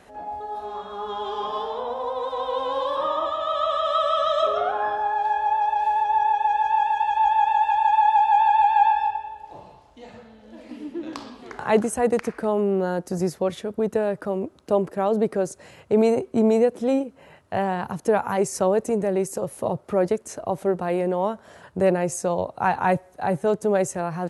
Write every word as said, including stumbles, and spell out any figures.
I decided to come uh, to this workshop with uh, Tom Krause because imme immediately uh, after I saw it in the list of, of projects offered by ENOA, then I saw, I, I, I thought to myself, I have